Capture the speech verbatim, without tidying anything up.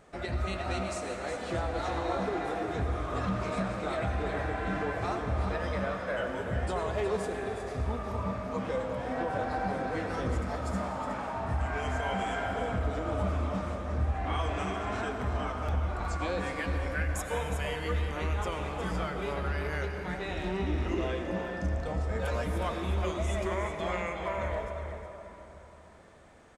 You get paid to babysit, right? Yeah, but you know what? Better get out there. No, hey, listen. Okay. Go ahead. Wait, please. Text. You want all the info? Because you know what? I don't need some shit to pop up. It's good. You get the next one, baby. I'm talking to Zuck right here. Like, don't say that. Like, fuck you.